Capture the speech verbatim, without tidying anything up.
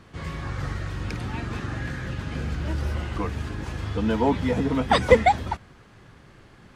good, तुमने वो किया जो मैं